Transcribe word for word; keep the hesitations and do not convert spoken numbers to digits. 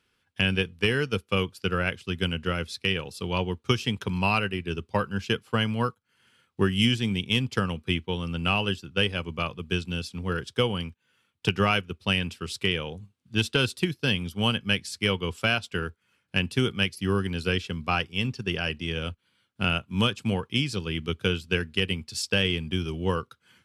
and that they're the folks that are actually going to drive scale. So while we're pushing commodity to the partnership framework, we're using the internal people and the knowledge that they have about the business and where it's going to drive the plans for scale. This does two things. One, it makes scale go faster, and two, it makes the organization buy into the idea uh, much more easily because they're getting to stay and do the work